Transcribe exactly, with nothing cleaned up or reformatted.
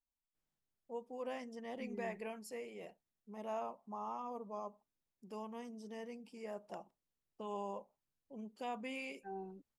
वो पूरा इंजीनियरिंग हम्म। बैकग्राउंड से ही है। मेरा माँ और बाप दोनों इंजीनियरिंग किया था, तो उनका भी हाँ।